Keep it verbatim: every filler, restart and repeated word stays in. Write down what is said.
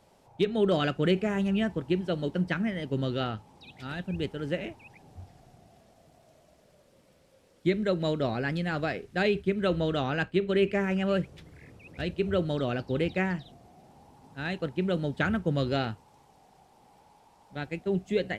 Kiếm màu đỏ là của đê ca anh em nhé, còn kiếm dòng màu tăng trắng này là của em giê. Đấy, phân biệt cho nó dễ. Kiếm rồng màu đỏ là như nào vậy? Đây, kiếm rồng màu đỏ là kiếm của đê ca anh em ơi. Đấy, kiếm rồng màu đỏ là của đê ca. Đấy, còn kiếm rồng màu trắng là của em giê. Và cái câu chuyện tại